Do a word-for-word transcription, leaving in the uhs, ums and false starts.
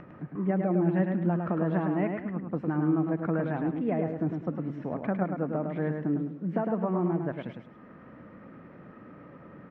Wiadoma rzecz dla koleżanek, bo poznałam nowe koleżanki. Ja jestem z Podwisłocza, bardzo dobrze, jestem zadowolona ze wszystkich.